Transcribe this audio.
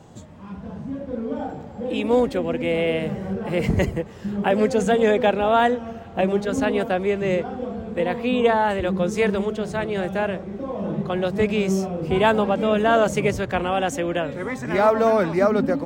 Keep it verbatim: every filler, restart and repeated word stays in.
Y mucho, porque eh, hay muchos años de carnaval, hay muchos años también de, de las giras, de los conciertos, muchos años de estar con los tequis girando para todos lados, así que eso es carnaval asegurado. Diablo, el diablo te acompaña.